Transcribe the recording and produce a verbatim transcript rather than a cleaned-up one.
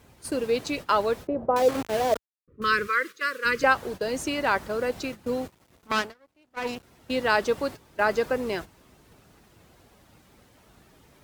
सुरवेची आवडटी बायल म्हळ्यार मारवाडच्या राजा उदयसिंह राठौराची धूव मानवती बाई ही राजपूत राजकन्या.